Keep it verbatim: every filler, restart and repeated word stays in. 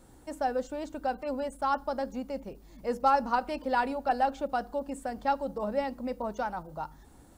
सर्वश्रेष्ठ करते हुए सात पदक जीते थे। इस बार भारतीय खिलाड़ियों का लक्ष्य पदकों की संख्या को दोहरे अंक में पहुंचाना होगा।